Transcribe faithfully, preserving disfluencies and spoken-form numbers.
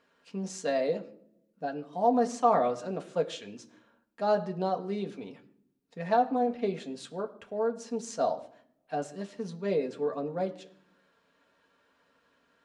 can say that in all my sorrows and afflictions, God did not leave me, to have my impatience work towards himself as if his ways were unrighteous.